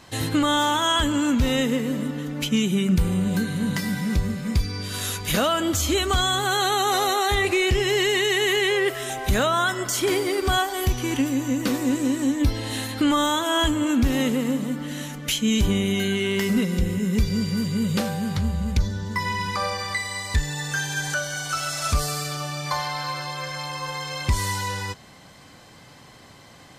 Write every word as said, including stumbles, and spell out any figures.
마음에 피네 변치 말기를 변치 말기를 마음에 피네